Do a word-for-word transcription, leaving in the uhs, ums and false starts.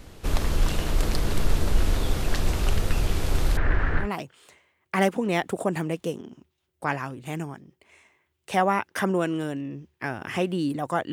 อะไรอะไรพวกเนี้ยทุกคนทำได้เก่งกว่าเราอยู่แน่นอนแค่ว่าคำนวณเงินเอ่อให้ดีแล้วก็